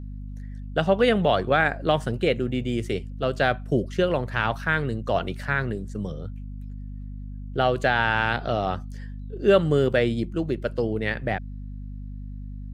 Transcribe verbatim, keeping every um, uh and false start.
แล้วเขาก็ยังบอกว่าลองสังเกตดูดีๆสิเราจะผูกเชือกรองเท้าข้างหนึ่งก่อนอีกข้างหนึ่งเสมอเราจะเอ่อเอื้อมมือไปหยิบลูกบิดประตูเนี่ยแบบ